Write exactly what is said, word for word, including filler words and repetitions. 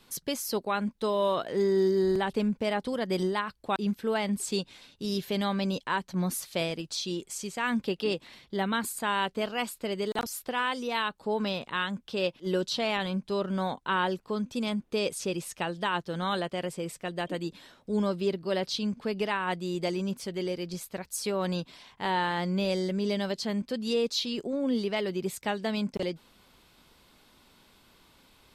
spesso quanto la temperatura dell'acqua influenzi i fenomeni atmosferici. Si sa anche che la massa terrestre dell'Australia, come anche l'oceano intorno al continente, si è riscaldato, no? La Terra si è riscaldata di uno virgola cinque gradi dall'inizio delle registrazioni eh, nel millenovecentodieci, un livello di riscaldamento